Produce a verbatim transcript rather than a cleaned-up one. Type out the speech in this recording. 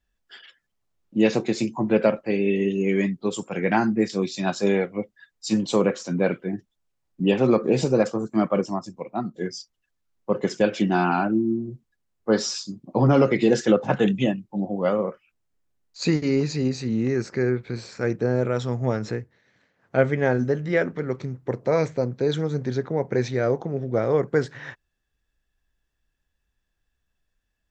Y eso que sin completarte eventos súper grandes o sin hacer, sin sobreextenderte. Y eso es lo, eso es de las cosas que me parecen más importantes, porque es que al final, pues uno lo que quiere es que lo traten bien como jugador. Sí, sí, sí, es que pues ahí tenés razón, Juanse. Al final del día, pues lo que importa bastante es uno sentirse como apreciado como jugador. Pues